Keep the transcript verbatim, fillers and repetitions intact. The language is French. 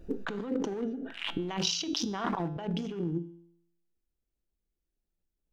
que repose la Shekhina en Babylonie.